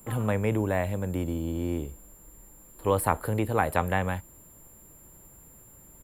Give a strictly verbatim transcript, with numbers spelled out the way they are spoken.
ทำไมไม่ดูแลให้มันดีๆโทรศัพท์เครื่องที่เท่าไหร่จำได้ไหม